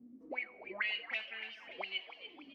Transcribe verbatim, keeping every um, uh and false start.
red peppers in it.